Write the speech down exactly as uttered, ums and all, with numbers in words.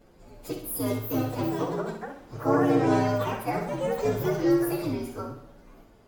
Secondary school.